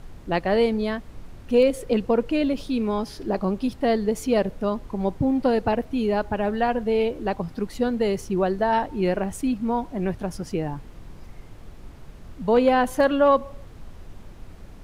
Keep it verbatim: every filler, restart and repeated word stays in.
la academia, que es el por qué elegimos la conquista del desierto como punto de partida para hablar de la construcción de desigualdad y de racismo en nuestra sociedad. Voy a hacerlo